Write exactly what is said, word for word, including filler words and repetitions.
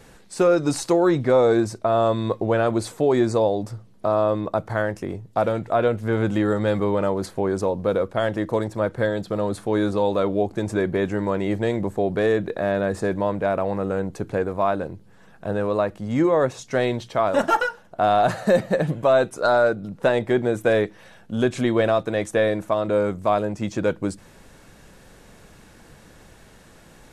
So the story goes, um, when I was four years old, um, apparently, I don't, I don't vividly remember when I was four years old, but apparently, according to my parents, when I was four years old, I walked into their bedroom one evening before bed, and I said, "Mom, Dad, I want to learn to play the violin." And they were like, "You are a strange child." uh, but uh, thank goodness they literally went out the next day and found a violin teacher that was